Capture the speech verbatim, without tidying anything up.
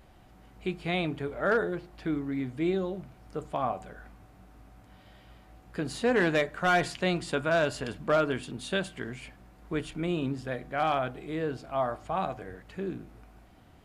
He came to earth to reveal the Father. Consider that Christ thinks of us as brothers and sisters, which means that God is our Father too.